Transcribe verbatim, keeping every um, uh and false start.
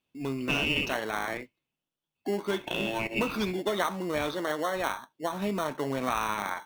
มึงนะใจร้ายกูเคยเมื่อคืนกูก็ย้ำมึงแล้วใช่ไหมว่าอย่าว่าให้มาตรงเวลา